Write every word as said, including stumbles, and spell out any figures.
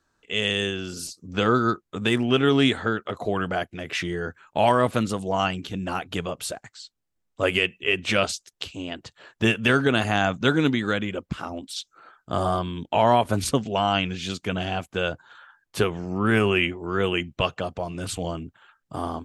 is they're they literally hurt a quarterback next year. Our offensive line cannot give up sacks. Like it, it just can't. They're gonna have. They're gonna be ready to pounce. Um, our offensive line is just gonna have to to really, really buck up on this one. Um,